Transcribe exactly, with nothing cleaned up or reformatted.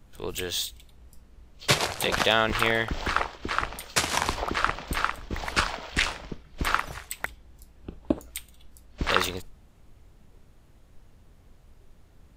So we'll just dig down here. As you can